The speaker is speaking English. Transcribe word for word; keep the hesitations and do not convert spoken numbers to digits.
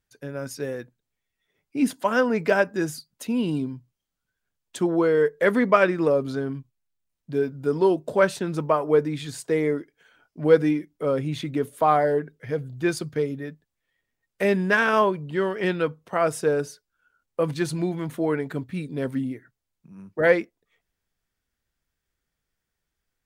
and I said, he's finally got this team to where everybody loves him. The the little questions about whether he should stay or whether uh, he should get fired have dissipated. And now you're in the process of just moving forward and competing every year, mm-hmm. right?